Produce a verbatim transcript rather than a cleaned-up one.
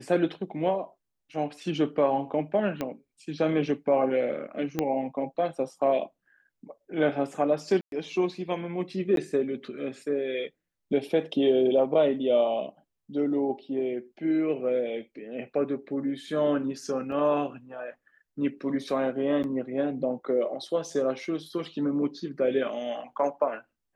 C'est ça le truc, moi, genre, si je pars en campagne, genre, si jamais je pars euh, un jour en campagne, ça sera, là, ça sera la seule chose qui va me motiver, c'est le, tru- euh, c'est le fait que euh, là-bas, il y a de l'eau qui est pure, et, et pas de pollution, ni sonore, ni, ni pollution aérienne, ni rien. Donc, euh, en soi, c'est la chose, chose qui me motive d'aller en campagne.